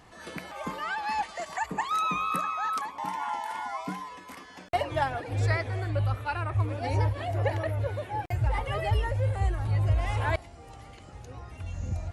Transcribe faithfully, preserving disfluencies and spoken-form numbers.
شايفة ان متأخرة رقم اتنين.